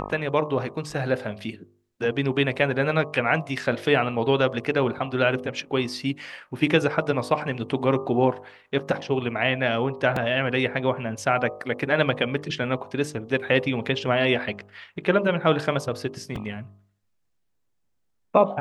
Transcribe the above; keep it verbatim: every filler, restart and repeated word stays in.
التانية برضو هيكون سهل افهم فيها. ده بيني وبينك يعني، لان انا كان عندي خلفيه عن الموضوع ده قبل كده، والحمد لله عرفت امشي كويس فيه. وفي كذا حد نصحني من التجار الكبار، افتح شغل معانا او انت اعمل اي حاجه واحنا هنساعدك، لكن انا ما كملتش لان انا كنت لسه في بدايه حياتي وما كانش معايا اي حاجه. الكلام ده من حوالي خمس او ست سنين يعني. طب